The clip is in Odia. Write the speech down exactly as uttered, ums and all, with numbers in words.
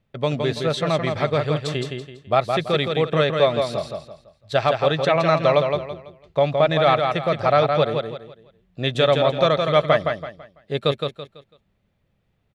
ଏବଂ ବିଶ୍ଳେଷଣ ବିଭାଗ ହେଉଛି ବାର୍ଷିକ ରିପୋର୍ଟର ଏକ ଅଂଶ ଯାହା ପରିଚାଳନା ଦଳକୁ କମ୍ପାନୀର ଆର୍ଥିକ ଧାରା ଉପରେ ନିଜର ମତ ରଖିବା ପାଇଁ ଏକ